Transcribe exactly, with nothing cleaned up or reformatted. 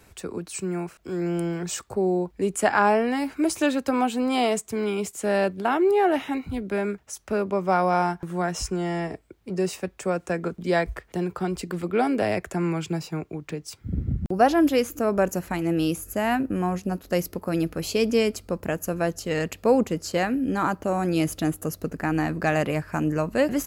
czy uczniów mm, szkół licealnych. Myślę, że to może nie jest miejsce dla mnie, ale chętnie bym spróbowała właśnie i doświadczyła tego, jak ten kącik wygląda, jak tam można się uczyć. Uważam, że jest to bardzo fajne miejsce. Można tutaj spokojnie posiedzieć, popracować czy pouczyć się, no a to nie jest często spotykane w galeriach handlowych.